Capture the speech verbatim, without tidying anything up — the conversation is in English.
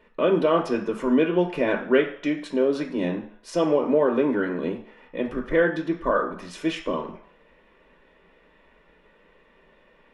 Undaunted, the formidable cat raked Duke's nose again, somewhat more lingeringly, and prepared to depart with his fishbone.